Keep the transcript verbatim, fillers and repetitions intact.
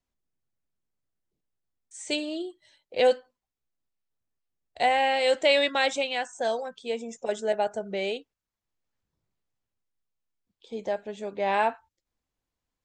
Sim, eu, é, eu tenho imagem em ação aqui, a gente pode levar também, que dá pra jogar.